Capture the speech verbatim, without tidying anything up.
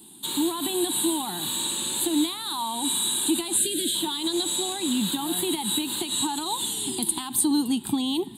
scrubbing the floor. So now, do you guys see the shine on the floor? You don't see that big thick puddle. It's absolutely clean.